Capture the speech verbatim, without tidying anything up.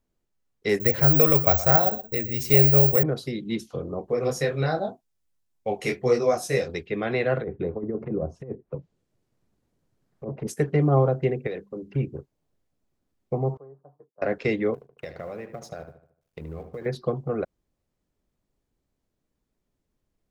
Es dejándolo pasar, es diciendo, bueno, sí, listo, no puedo hacer nada, o qué puedo hacer, de qué manera reflejo yo que lo acepto. Porque este tema ahora tiene que ver contigo. ¿Cómo puedes aceptar aquello que acaba de pasar, que no puedes controlar?